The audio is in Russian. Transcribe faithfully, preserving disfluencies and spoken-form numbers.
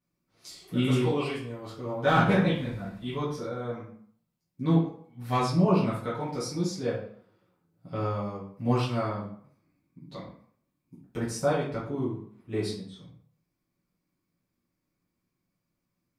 И... Это школа жизни, я бы сказал. Да, именно. И вот, э, ну, возможно, в каком-то смысле э, можно там, представить такую лестницу.